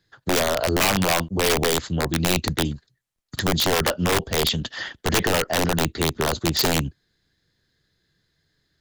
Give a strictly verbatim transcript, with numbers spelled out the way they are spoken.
we are a long, long way away from where we need to be to ensure that no patient, particularly elderly people, as we've seen,